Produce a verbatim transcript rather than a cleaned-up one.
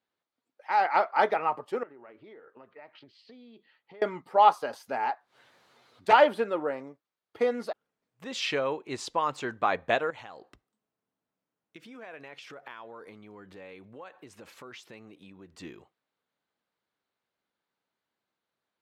I, I, I got an opportunity right here. Like, actually see him process that. Dives in the ring, pins. This show is sponsored by BetterHelp. If you had an extra hour in your day, what is the first thing that you would do?